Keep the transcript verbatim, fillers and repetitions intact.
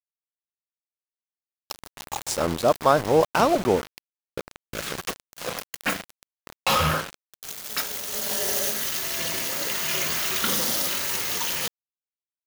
Sums up my whole allegory.